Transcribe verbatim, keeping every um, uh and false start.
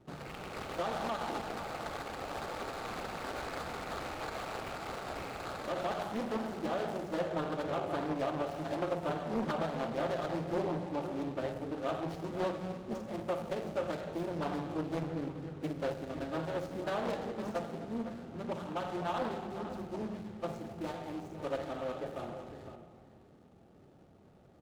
Das macht es. Das hat vierundfünfzig Jahre zum zweiten Mal oder gerade vor Jahren was von einmal gesagt, Inhaber einer Werbeagentur und noch nebenbei Fotografenstudio ist einfach fester Verstehen manipulierenden Bildbeiträgen. Das finale Ergebnis hat mit ihm nur noch marginal mit dem zu tun, was sich der einst vor der Kamera befand.